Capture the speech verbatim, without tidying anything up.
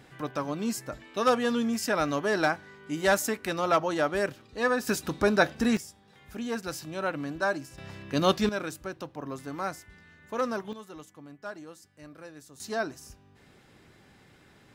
protagonista. Todavía no inicia la novela y ya sé que no la voy a ver. Eva es estupenda actriz. Fría es la señora Armendáriz, que no tiene respeto por los demás. Fueron algunos de los comentarios en redes sociales.